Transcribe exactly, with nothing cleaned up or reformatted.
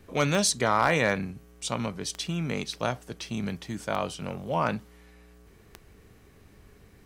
When this guy and some of his teammates left the team in two thousand one,